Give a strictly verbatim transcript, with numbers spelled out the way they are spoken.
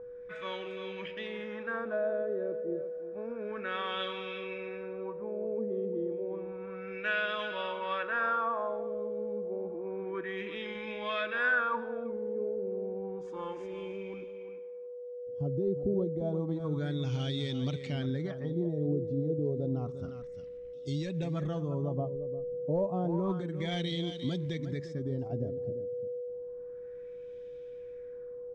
كفروا حين لا يكفون عن وجوههم النار ولا عن ظهورهم ولا هم ينصرون. hadday kuwa gaaloobay ogaan lahaayeen markaan laga celinayn wajiyadooda naarta iyo dhabarradoodaba oo aan loo gargaarin ma degdegsadeen cadaabka.